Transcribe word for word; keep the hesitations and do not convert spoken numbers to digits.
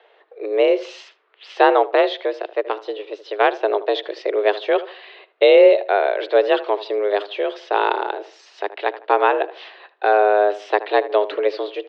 Mais ça n'empêche que ça fait partie du festival, ça n'empêche que c'est l'ouverture. Et euh, je dois dire qu'en film l'ouverture, ça, ça claque pas mal. Euh, ça claque dans tous les sens du